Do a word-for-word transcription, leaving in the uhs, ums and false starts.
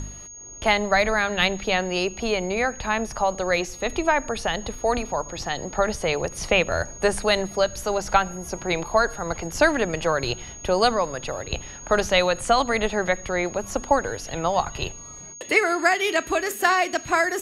Ken, right around nine p m the A P and New York Times called the race fifty-five percent to forty-four percent in Protasiewicz's favor. This win flips the Wisconsin Supreme Court from a conservative majority to a liberal majority. Protasiewicz celebrated her victory with supporters in Milwaukee. They were ready to put aside the partisan